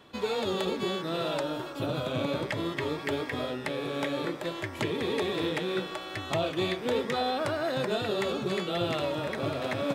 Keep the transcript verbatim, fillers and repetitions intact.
हरि कृपा